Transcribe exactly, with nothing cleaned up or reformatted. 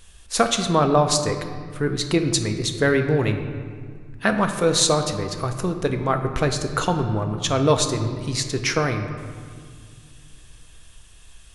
Such is my last stick, for it was given to me this very morning. At my first sight of it, I thought that it might replace the common one which I lost in Easter train.